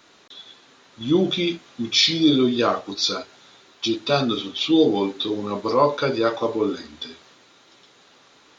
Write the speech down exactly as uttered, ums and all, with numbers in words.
Yuki uccide lo yakuza gettando sul suo volto una brocca di acqua bollente.